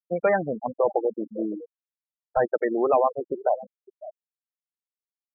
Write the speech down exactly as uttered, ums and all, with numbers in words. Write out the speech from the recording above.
นี่ก็ยังเห็นทำตัวปกติดีใครจะไปรู้เราว่าเขาคิดแบบ